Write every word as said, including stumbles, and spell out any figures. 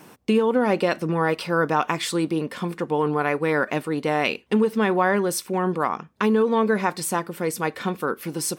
The older I get, the more I care about actually being comfortable in what I wear every day. And with my wireless Form Bra, I no longer have to sacrifice my comfort for the support